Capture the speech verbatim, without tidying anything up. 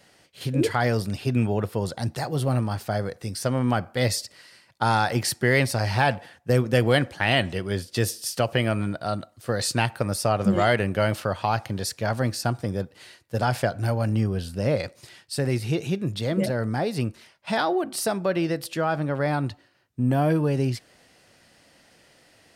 hidden trails and hidden waterfalls. And that was one of my favorite things. Some of my best uh, experience I had, they they weren't planned. It was just stopping on, on for a snack on the side of the yeah. road and going for a hike and discovering something that, that I felt no one knew was there. So these hi- hidden gems yeah. are amazing. How would somebody that's driving around know where these